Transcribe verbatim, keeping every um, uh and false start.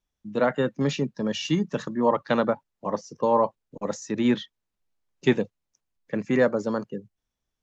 الدراع كده تمشي، تمشيه تخبيه ورا الكنبة، ورا الستارة، ورا السرير كده. كان في لعبة زمان كده.